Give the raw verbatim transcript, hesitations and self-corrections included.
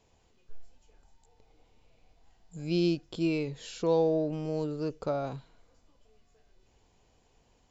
вики шоу музыка